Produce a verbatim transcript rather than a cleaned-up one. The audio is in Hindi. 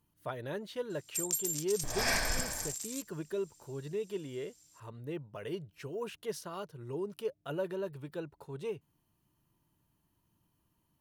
फ़ाइनेंशियल लक्ष्यों के लिए बिल्कुल सटीक विकल्प खोजने के लिए हमने बड़े जोश के साथ लोन के अलग अलग विकल्प खोजे।